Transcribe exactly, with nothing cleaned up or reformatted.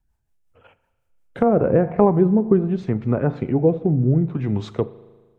Cara, é aquela mesma coisa de sempre, né? É assim, eu gosto muito de música